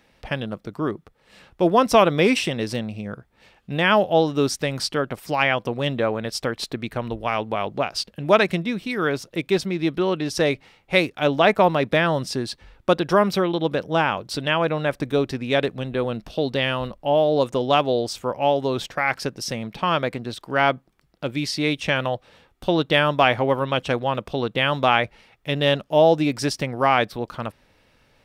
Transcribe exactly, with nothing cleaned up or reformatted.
independent of the group. But once automation is in here, now all of those things start to fly out the window and it starts to become the wild, wild west. And what I can do here is it gives me the ability to say, hey, I like all my balances, but the drums are a little bit loud. So now I don't have to go to the edit window and pull down all of the levels for all those tracks at the same time. I can just grab a V C A channel, pull it down by however much I want to pull it down by, and then all the existing rides will kind of